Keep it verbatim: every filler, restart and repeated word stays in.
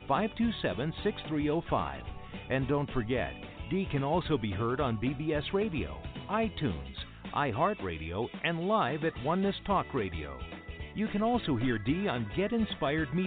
five two seven, six three zero five. And don't forget, Dee can also be heard on B B S Radio, iTunes, iHeartRadio, and live at Oneness Talk Radio. You can also hear Dee on Get Inspired Media.